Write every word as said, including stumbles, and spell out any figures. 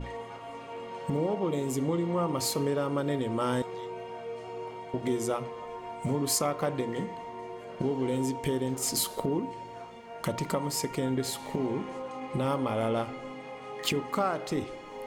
Mu w'obulenzi mulimu amasomero amanene mangi okugeza Mulusa Academy w'obulenzi Parents School, Katikamu Secondary School n'amalala. Kyokka ate